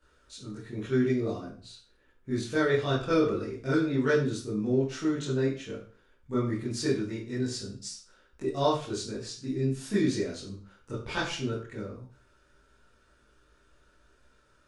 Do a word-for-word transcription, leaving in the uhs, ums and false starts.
of the concluding lines, whose very hyperbole only renders them more true to nature when we consider the innocence, the artlessness, the enthusiasm, the passionate girl.